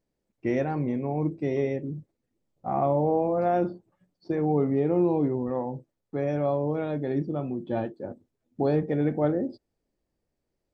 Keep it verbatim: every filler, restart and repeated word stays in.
que era menor que él. Ahora se volvieron novios, bro. Pero ahora la que le hizo la muchacha. ¿Puedes creer cuál es?